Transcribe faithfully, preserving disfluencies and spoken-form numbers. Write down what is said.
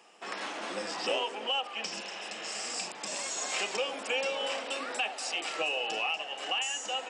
So from Lufkin to Bloomfield, New Mexico, out of the land of